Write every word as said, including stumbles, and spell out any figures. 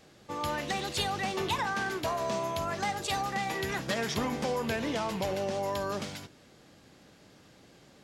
Little children, get on board, little children. There's room for many or more.